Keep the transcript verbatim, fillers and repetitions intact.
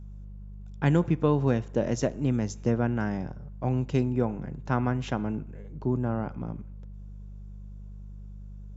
I know people who have the exact name as Devan Nair, Ong Keng Yong and Tharman Shanmugaratnam